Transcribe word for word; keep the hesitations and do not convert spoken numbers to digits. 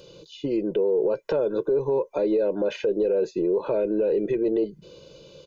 w'umukindo watanzweho aya mashanyarazi uhana imbibi